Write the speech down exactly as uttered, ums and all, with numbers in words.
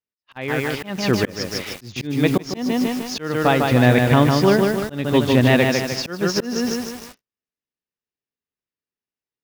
Higher cancer risks. June Mickelson, certified genetic counselor, clinical genetics services.